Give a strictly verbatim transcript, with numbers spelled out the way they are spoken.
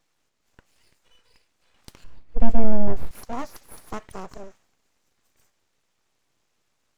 Беременна связь с заказом.